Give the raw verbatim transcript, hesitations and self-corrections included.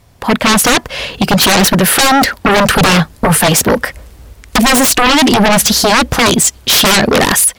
podcast app. You can share this with a friend or on Twitter or Facebook. If there's a story that you want us to hear, please share it with us.